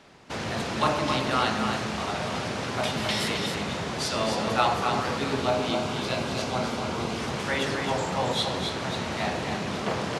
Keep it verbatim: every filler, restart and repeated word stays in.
What can be done on percussion safety? So without further ado, let me present this wonderful group, Fraser Vocal Soul Percussion Academy.